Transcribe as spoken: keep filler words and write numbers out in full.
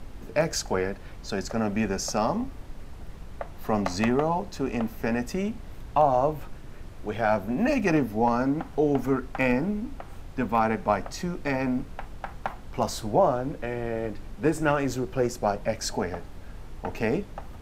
x squared. So it's going to be the sum from zero to infinity of, we have negative one over n divided by two n plus one, and this now is replaced by x squared. Okay?